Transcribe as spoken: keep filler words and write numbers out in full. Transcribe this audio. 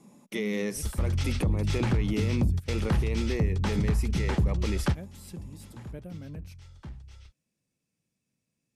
que es prácticamente el rehén, el rehén de, de Messi que fue a Pulisic.